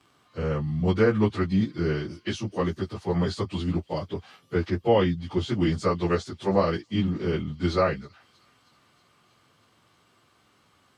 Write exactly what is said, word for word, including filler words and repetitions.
eh, modello tre D eh, e su quale piattaforma è stato sviluppato, perché poi di conseguenza dovreste trovare il, eh, il designer